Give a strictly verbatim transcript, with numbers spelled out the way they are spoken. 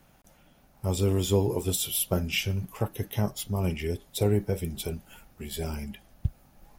As a result of the suspension, Cracker Cats manager Terry Bevington resigned.